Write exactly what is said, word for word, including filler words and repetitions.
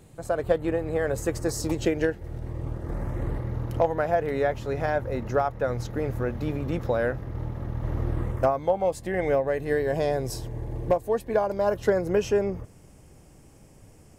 A static head unit in here and a six disc C D changer. Over my head here you actually have a drop down screen for a D V D player. Uh, Momo steering wheel right here at your hands. But four speed automatic transmission.